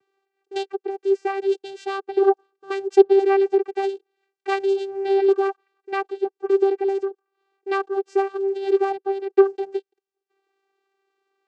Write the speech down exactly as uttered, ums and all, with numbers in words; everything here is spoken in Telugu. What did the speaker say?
నీకు ప్రతిసారి ఈ షాపులో మంచి బీరాలు దొరుకుతాయి, కానీ ఇన్నేళ్లుగా నాకు ఎప్పుడు దొరకలేదు. నాకు ఉత్సాహం నీరుగారిపోయినట్టు ఉంటుంది.